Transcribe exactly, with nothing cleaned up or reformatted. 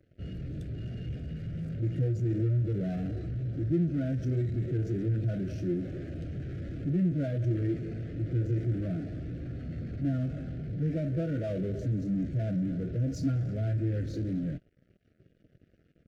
because they learned to laugh. They didn't graduate because they learned how to shoot. They didn't graduate because they could run. Now, they got better at all those things in the academy, but that's not why they are sitting here.